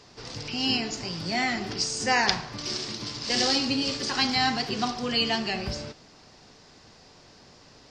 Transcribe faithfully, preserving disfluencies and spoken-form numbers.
Pants. Ayan. Isa. Dalawa yung binili ko sa kanya, but ibang kulay lang, guys.